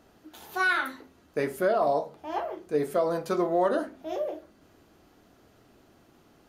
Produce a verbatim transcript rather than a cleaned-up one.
Fell. They fell? Mm. They fell into the water? Mm.